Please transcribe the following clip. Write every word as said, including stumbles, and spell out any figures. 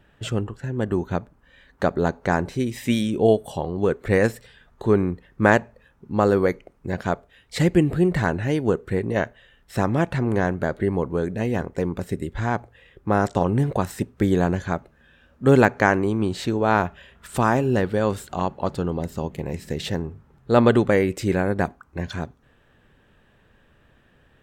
ชวนทุกท่านมาดูครับกับหลักการที่ ซี อี โอ ของ WordPress คุณแมตต์ มาเลเวกนะครับใช้เป็นพื้นฐานให้ WordPress เนี่ยสามารถทำงานแบบ Remote Work ได้อย่างเต็มประสิทธิภาพมาต่อเนื่องกว่าสิบปีแล้วนะครับโดยหลักการนี้มีชื่อว่า Five Levels of Autonomous Organization เรามาดูไปทีละระดับนะครับ